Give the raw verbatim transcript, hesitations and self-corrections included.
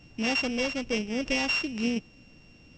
Nossa mesma pergunta é a seguinte: